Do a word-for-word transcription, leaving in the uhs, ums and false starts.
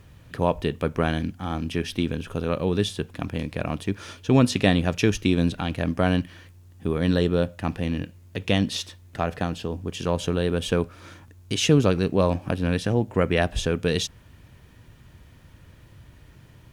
co-opted by Brennan and Joe Stevens, because I thought, oh, this is a campaign to get onto. So once again, you have Joe Stevens and Kevin Brennan, who are in Labour, campaigning against Cardiff Council, which is also Labour. So it shows like that, well, I don't know, it's a whole grubby episode, but it's